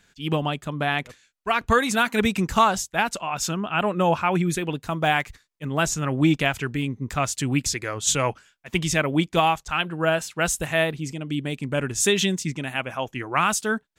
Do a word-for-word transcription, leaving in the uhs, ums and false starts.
Debo might come back. Yep. Brock Purdy's not going to be concussed. That's awesome. I don't know how he was able to come back in less than a week after being concussed two weeks ago. So I think he's had a week off, time to rest, rest the head. He's going to be making better decisions. He's going to have a healthier roster.